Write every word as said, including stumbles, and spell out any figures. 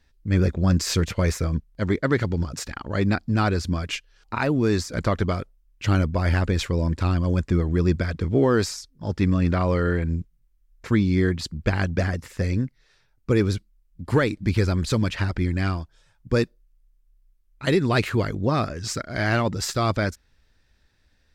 maybe like once or twice um every every couple months now, right? Not not as much. I was I talked about trying to buy happiness for a long time. I went through a really bad divorce, multi-million dollar and three year just bad bad thing, but it was great because I'm so much happier now. But I didn't like who I was. I had all this stuff. I had